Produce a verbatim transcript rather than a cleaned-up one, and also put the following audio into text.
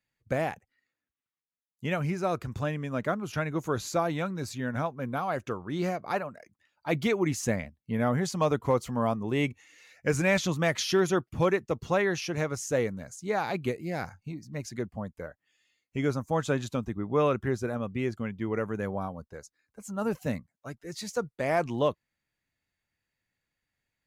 bad. You know, he's all complaining, being like, I was trying to go for a Cy Young this year and help me. Now I have to rehab. I don't, I get what he's saying. You know, here's some other quotes from around the league. As the Nationals' Max Scherzer put it, the players should have a say in this. Yeah, I get, yeah, he makes a good point there. He goes, unfortunately, I just don't think we will. It appears that M L B is going to do whatever they want with this. That's another thing. Like, it's just a bad look.